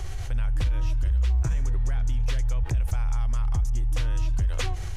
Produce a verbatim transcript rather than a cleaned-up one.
but not cuss. I ain't with the rap beef, Draco, pedophile, all my ops get touched.